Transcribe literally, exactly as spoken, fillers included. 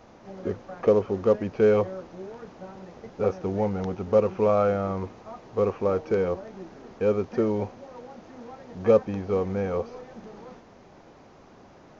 the colorful guppy tail. That's the woman with the butterfly um, butterfly tail. The other two guppies are males.